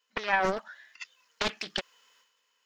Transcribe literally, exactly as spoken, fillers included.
empleado etiqueta